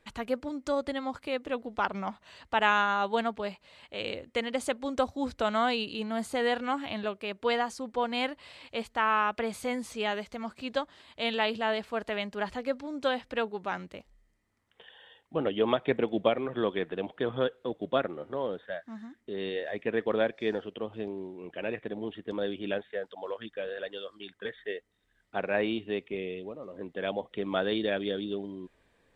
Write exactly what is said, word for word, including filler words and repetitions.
¿Hasta qué punto tenemos que preocuparnos para, bueno, pues eh, tener ese punto justo, ¿no? Y, y no excedernos en lo que pueda suponer esta presencia de este mosquito en la isla de Fuerteventura? ¿Hasta qué punto es preocupante? Bueno, yo más que preocuparnos, lo que tenemos que ocuparnos, ¿no? O sea, uh-huh. eh, hay que recordar que nosotros en Canarias tenemos un sistema de vigilancia entomológica desde el año dos mil trece, a raíz de que, bueno, nos enteramos que en Madeira había habido un